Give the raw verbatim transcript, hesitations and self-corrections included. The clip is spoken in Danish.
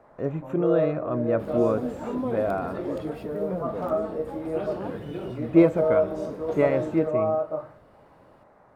Jeg kan ikke finde ud af, om jeg burde være... Det jeg så gør, det er, at jeg siger til hende,